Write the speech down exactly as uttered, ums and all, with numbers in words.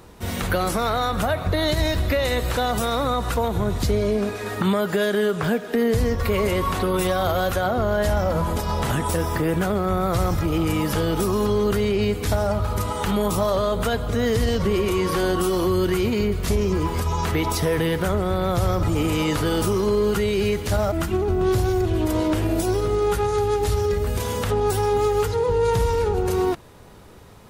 कहाँ भटके कहाँ पहुँचे, मगर भटके तो याद आया, भटकना भी जरूरी था, मोहब्बत भी जरूरी थी, बिछड़ना भी जरूरी था।